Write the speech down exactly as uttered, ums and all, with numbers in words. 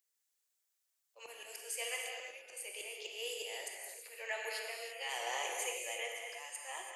Como lo socialmente correcto sería que ellas fueran una mujer abnegada y se quedara en su casa